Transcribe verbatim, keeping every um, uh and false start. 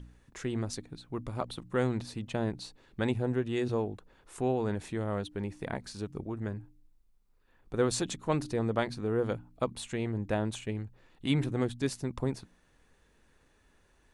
Tree massacres would perhaps have grown to see giants, many hundred years old, fall in a few hours beneath the axes of the woodmen. But there was such a quantity on the banks of the river, upstream and downstream, even to the most distant points of